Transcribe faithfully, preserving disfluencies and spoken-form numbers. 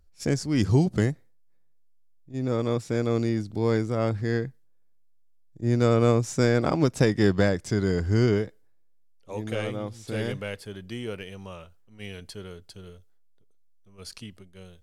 since we hooping, you know what I'm saying, on these boys out here, you know what I'm saying, I'm going to take it back to the hood. Okay, you know what I'm saying? Take it back to the D or the M I? I mean, to the, to the, the Mesquite gun.